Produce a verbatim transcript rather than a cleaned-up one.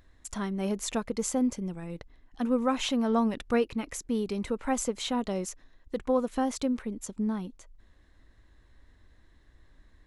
This time they had struck a descent in the road, and were rushing along at breakneck speed into oppressive shadows that bore the first imprints of night.